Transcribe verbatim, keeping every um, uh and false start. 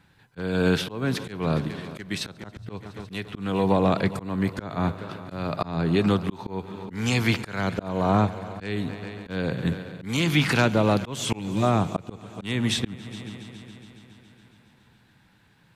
slovenskej vlády, keby sa takto netunelovala ekonomika a, a jednoducho nevykradala, hej, nevykradala doslova, a to nemyslím